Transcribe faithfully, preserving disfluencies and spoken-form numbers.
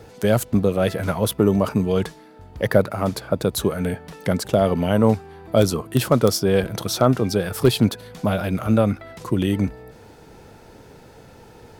Werftenbereich eine Ausbildung machen wollt. Eckhart Arndt hat dazu eine ganz klare Meinung. Also, ich fand das sehr interessant und sehr erfrischend, mal einen anderen Kollegen